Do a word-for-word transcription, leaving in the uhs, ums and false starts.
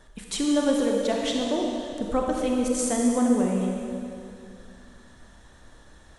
If two lovers are objectionable, the proper thing is to send one away.